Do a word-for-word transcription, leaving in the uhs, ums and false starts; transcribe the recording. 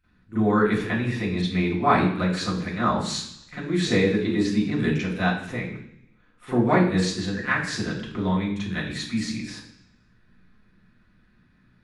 Nor if anything is made white like something else, can we say that it is the image of that thing, for whiteness is an accident belonging to many species.